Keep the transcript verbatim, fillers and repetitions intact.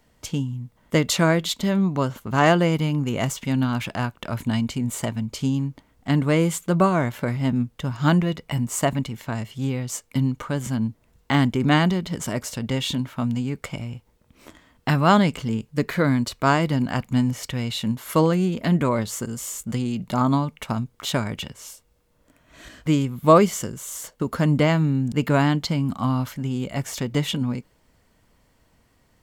They charged him with violating the Espionage Act of nineteen seventeen and raised the bar for him to one hundred seventy-five years in prison and demanded his extradition from the U K. Ironically, the current Biden administration fully endorses the Donald Trump charges. The voices who condemn the granting of the extradition request